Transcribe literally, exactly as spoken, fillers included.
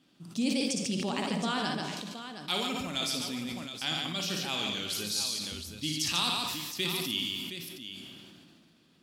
give it to people at the bottom. I want to point out something. I'm not sure if Allie knows this. The top fifty